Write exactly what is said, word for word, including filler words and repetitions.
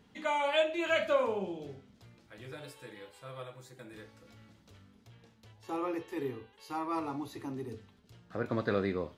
Música en directo. Ayuda al estéreo, salva la música en directo. Salva el estéreo, salva la música en directo. A ver cómo te lo digo.